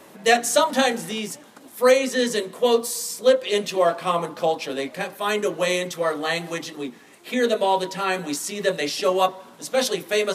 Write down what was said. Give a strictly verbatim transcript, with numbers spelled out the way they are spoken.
that sometimes these phrases and quotes slip into our common culture. They find a way into our language, and we hear them all the time. We see them. They show up, especially famous